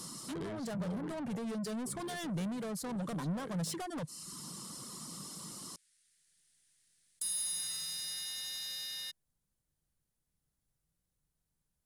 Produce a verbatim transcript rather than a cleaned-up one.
한동훈 장관, 한동훈 비대위원장이 손을 내밀어서 뭔가 만나거나 시간은 없.